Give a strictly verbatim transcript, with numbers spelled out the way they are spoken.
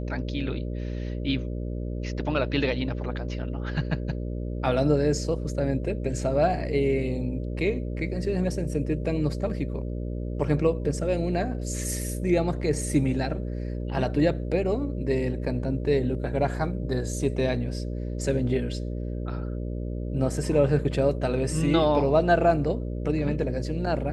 tranquilo y, y que se te ponga la piel de gallina por la canción, ¿no? Hablando de eso, justamente, pensaba en qué, qué canciones me hacen sentir tan nostálgico. Por ejemplo, pensaba en una, digamos que similar a la tuya, pero del cantante Lucas Graham de siete años, Seven Years. No sé si lo habrás escuchado, tal vez sí, no. Pero va narrando, prácticamente la canción narra